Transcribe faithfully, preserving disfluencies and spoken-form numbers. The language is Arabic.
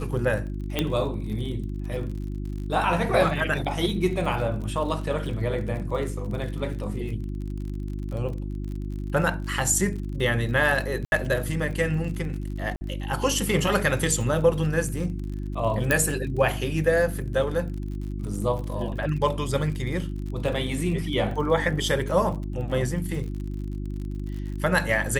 كلها. حلو قوي، جميل، حلو. لا على فكره يعني بحييك جدا على ما شاء الله اختيارك لمجالك ده، كويس، ربنا يكتب لك التوفيق يا رب. فانا حسيت يعني ان ده, ده في مكان ممكن اخش فيه، مش هقول لك انافسهم، انا برضو الناس دي اه الناس الوحيده في الدوله بالظبط، اه بقالهم برضو زمن كبير متميزين فيه، يعني كل واحد بيشارك اه مميزين فيه. فانا يعني زي